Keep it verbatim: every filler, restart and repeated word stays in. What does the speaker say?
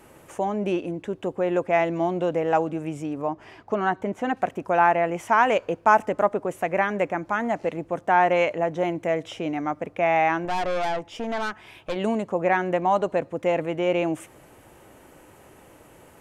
fondi in tutto quello che è il mondo dell'audiovisivo, con un'attenzione particolare alle sale, e parte proprio questa grande campagna per riportare la gente al cinema, perché andare al cinema è l'unico grande modo per poter vedere un film